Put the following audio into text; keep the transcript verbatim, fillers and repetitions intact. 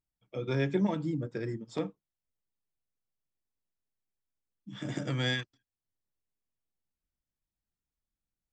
ده هي كلمة قديمة تقريبا صح؟ أمان.